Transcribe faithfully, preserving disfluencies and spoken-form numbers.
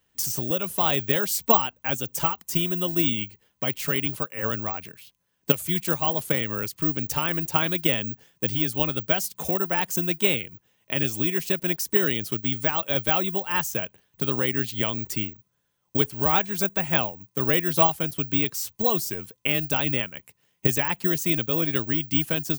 to solidify their spot as a top team in the league by trading for Aaron Rodgers. The future Hall of Famer has proven time and time again that he is one of the best quarterbacks in the game, and his leadership and experience would be val- a valuable asset to the Raiders' young team. With Rodgers at the helm, the Raiders' offense would be explosive and dynamic. His accuracy and ability to read defenses